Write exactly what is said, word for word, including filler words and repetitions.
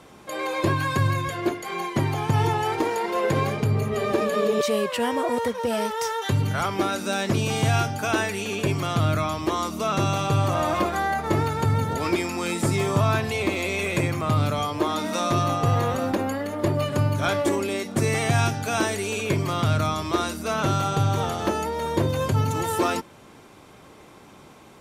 J Drama on the beat. Ramadhani ya Karima, Ramadhan uni mwezi wa neema, Ramadhan katuletea Karima, Ramadhan.